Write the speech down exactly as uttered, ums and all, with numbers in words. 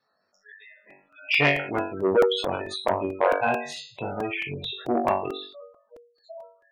Check whether the website is funded by ads, donations, or others.